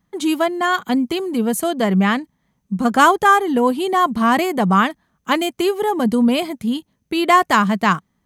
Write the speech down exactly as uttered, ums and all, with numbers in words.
જીવનના અંતિમ દિવસો દરમિયાન ભગાવતાર લોહીના ભારે દબાણ અને તીવ્ર મધુમેહથી પીડાતા હતા.